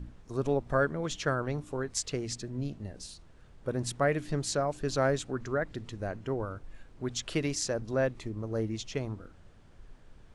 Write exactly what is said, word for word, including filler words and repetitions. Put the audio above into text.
The little apartment was charming for its taste and neatness, but in spite of himself his eyes were directed to that door, which Kitty said led to Milady's chamber.